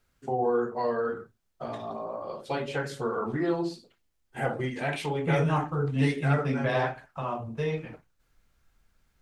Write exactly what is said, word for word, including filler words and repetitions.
for our uh flight checks for our reels. Have we actually We have got not heard anything back? Um, they